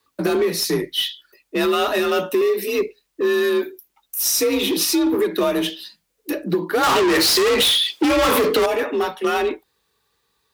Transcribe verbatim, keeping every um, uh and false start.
da Mercedes. Ela, ela teve eh, seis, cinco vitórias do carro Mercedes e uma vitória McLaren